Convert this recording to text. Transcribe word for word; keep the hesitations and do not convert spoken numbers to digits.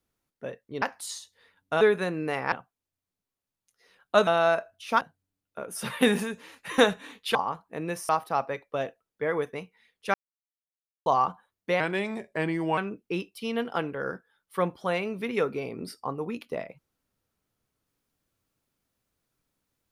But, you know, that's other than that uh, Chi uh, sorry, this is Cha, and this is off topic, but bear with me. China law banning anyone eighteen and under from playing video games on the weekday.